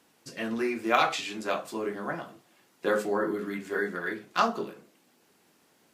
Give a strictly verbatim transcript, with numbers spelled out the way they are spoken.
and leave the oxygens out floating around. Therefore, it would read very, very alkaline.